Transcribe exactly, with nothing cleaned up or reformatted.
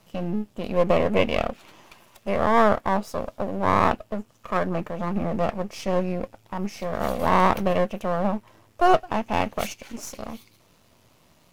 can get you a better video. There are also a lot of card makers on here that would show you, I'm sure, a lot better tutorial, but I've had questions, so